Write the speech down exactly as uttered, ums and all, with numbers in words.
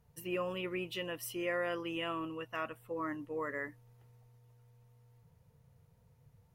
It is the only region of Sierra Leone without a foreign border.